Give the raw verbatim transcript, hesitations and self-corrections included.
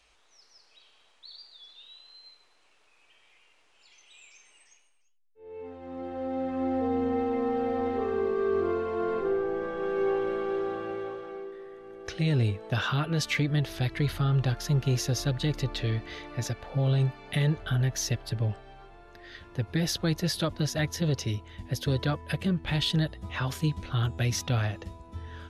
Clearly, the heartless treatment factory farm ducks and geese are subjected to is appalling and unacceptable. The best way to stop this activity is to adopt a compassionate, healthy plant-based diet.